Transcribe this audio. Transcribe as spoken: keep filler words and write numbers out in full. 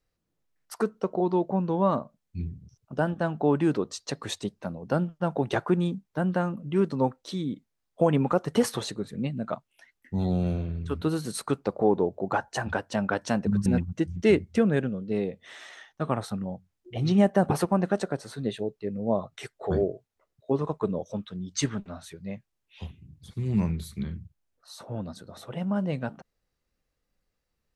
作ったコードを今度は、うん、だんだんこう流度をちっちゃくしていったのを、だんだんこう逆に、だんだん流度の大きい方に向かってテストしていくんですよね。なんか、ちょっとずつ作ったコードをこうガッチャンガッチャンガッチャンってくつなっていってっていうのをやるので、だからそのエンジニアってパソコンでガチャガチャするんでしょっていうのは結構コード書くのは本当に一部なんですよね。あ、そうなんですね。そうなんですよ。それまでが